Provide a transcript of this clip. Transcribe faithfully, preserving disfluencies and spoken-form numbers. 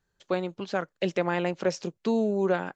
pueden impulsar el tema de la infraestructura,